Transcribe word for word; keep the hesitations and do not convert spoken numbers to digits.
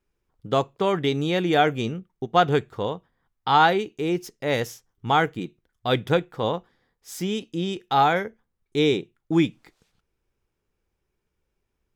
doctor Daniel Yergin, উপাধ্যক্ষ, IHS market, অধ্যক্ষ, CERA week